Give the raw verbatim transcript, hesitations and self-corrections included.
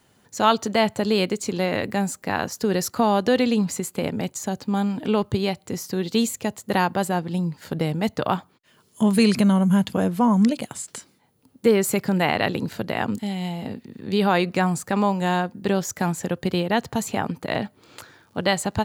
Så allt detta leder till ganska stora skador i lymfsystemet så att man löper jättestor risk att drabbas av lymfodemet då. Och vilken av de här två är vanligast? Det är sekundära lymfödem. Eh, vi har ju ganska många bröstcanceropererade patienter. Och dessa